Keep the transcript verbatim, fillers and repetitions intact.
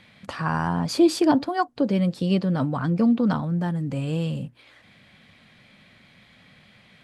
다 실시간 통역도 되는 기계도 나, 뭐 안경도 나온다는데